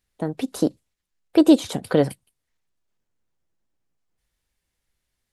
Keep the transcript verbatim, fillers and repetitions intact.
일단 피티. 피티 추천. 그래서.